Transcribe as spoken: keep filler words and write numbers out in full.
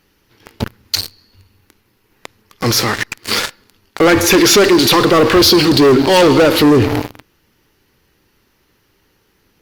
I'm sorry. I'd like to take a second to talk about a person who did all of that for me.